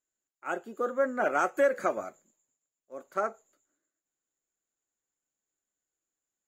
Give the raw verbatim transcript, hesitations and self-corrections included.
আর কি করবেন না, রাতের খাবার অর্থাৎ